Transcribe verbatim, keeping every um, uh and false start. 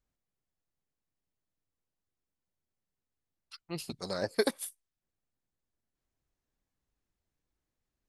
انا عارف.